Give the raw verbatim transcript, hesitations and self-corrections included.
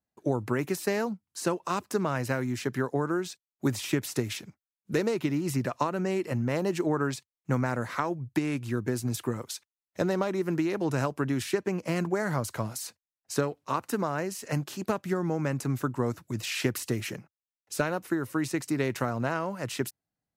or break a sale, so optimize how you ship your orders with ShipStation. They make it easy to automate and manage orders no matter how big your business grows. And they might even be able to help reduce shipping and warehouse costs. So optimize and keep up your momentum for growth with ShipStation. Sign up for your free sixty-day trial now at Ship.